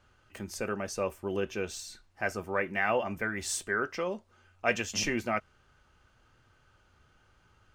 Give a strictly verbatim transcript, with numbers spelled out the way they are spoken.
consider myself religious as of right now. I'm very spiritual. I just choose not